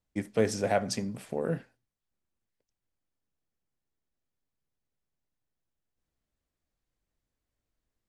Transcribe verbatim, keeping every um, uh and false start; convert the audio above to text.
places I haven't seen before.